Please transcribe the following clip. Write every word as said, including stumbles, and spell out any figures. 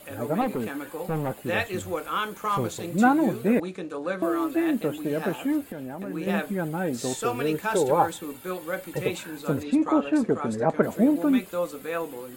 an organic chemical. That is what I'm promising to you, that we can deliver on that, and we have. And we have so many customers who have built reputations on these products across the country, and we'll make those available in